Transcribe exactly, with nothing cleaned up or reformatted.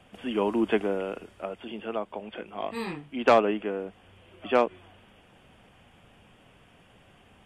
自由路这个呃自行车道工程哈，嗯，遇到了一个比较